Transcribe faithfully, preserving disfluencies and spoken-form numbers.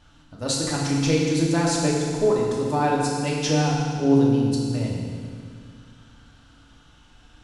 And thus the country changes its aspect according to the violence of nature or the needs of men.